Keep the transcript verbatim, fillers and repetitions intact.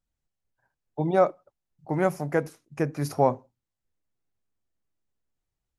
Combien, combien font quatre quatre plus trois?